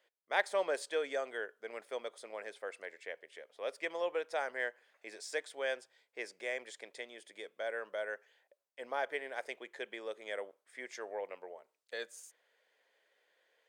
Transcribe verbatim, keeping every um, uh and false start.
Max Homa is still younger than when Phil Mickelson won his first major championship. So let's give him a little bit of time here. He's at six wins. His game just continues to get better and better. In my opinion, I think we could be looking at a future world number one. It's